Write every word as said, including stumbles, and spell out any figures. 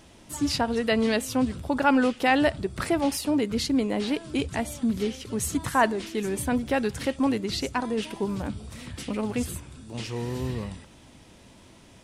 Chargé d'animation du programme local de prévention des déchets ménagers et assimilés au CITRAD, qui est le syndicat de traitement des déchets Ardèche-Drôme. Bonjour Brice. Bonjour.